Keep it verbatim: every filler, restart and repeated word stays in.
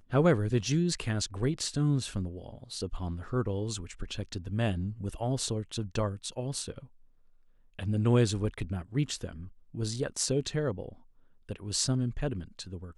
However, the Jews cast great stones from the walls upon the hurdles which protected the men, with all sorts of darts also. And the noise of what could not reach them was yet so terrible that it was some impediment to the work